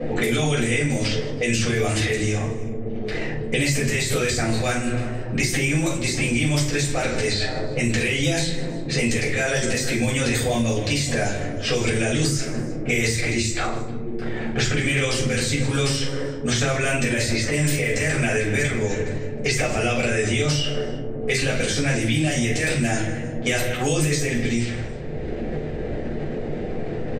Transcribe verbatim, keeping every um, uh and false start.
que luego leemos en su Evangelio. En este texto de San Juan distinguimos, distinguimos tres partes. Entre ellas se intercala el testimonio de Juan Bautista sobre la luz, que es Cristo. Los primeros versículos nos hablan de la existencia eterna del Verbo. Esta palabra de Dios es la persona divina y eterna que actuó desde el principio.